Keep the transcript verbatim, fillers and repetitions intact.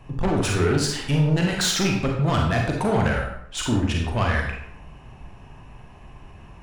"Poulterers in the next street but one, at the corner?" Scrooge inquired.